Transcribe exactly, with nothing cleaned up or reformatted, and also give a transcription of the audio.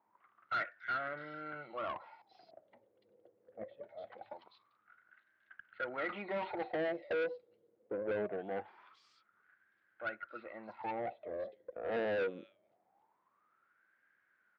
Alright, um, what else? Actually, I can focus. So, where'd you go for the forest first? The wilderness. Like, was it in the forest, or? Um...